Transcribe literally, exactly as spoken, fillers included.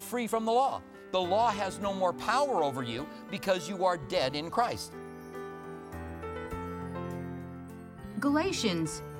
free from the law. The law has no more power over you because you are dead in Christ. Galatians